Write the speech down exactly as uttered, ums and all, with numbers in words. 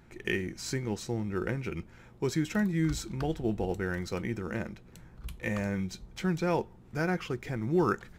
a single cylinder engine was he was trying to use multiple ball bearings on either end. And turns out that actually can work,